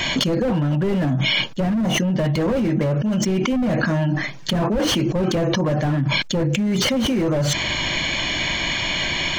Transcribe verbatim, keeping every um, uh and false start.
개가 망배는 야나 흉다 대화유배 본제 때문에 간 자고시 고자 토바당 자규 체시유가